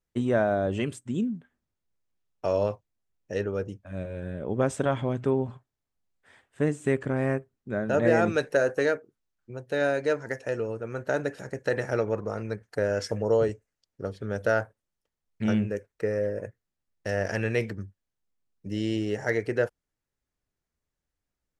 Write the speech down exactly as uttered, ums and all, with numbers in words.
هي جيمس دين. اه، حلوة دي. أه وبسرح واتوه في الذكريات، ده طب يا هي عم، دي. انت انت جاب ما انت جايب حاجات حلوة اهو. طب ما انت عندك في حاجات تانية حلوة برضو. عندك آه، ساموراي، لو سمعتها. مم. عندك آه، آه، انا نجم. دي حاجة كده.